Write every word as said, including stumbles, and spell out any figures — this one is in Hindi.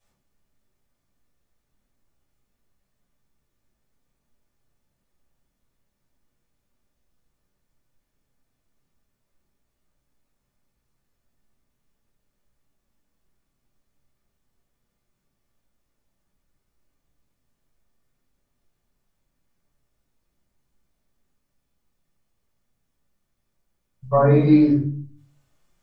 भाई